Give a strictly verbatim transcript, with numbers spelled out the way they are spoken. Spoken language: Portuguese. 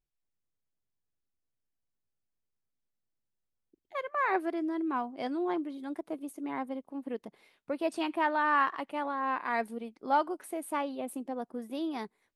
Uma árvore normal. Eu não lembro de nunca ter visto minha árvore com fruta. Porque tinha aquela, aquela árvore, logo que você saía assim pela cozinha,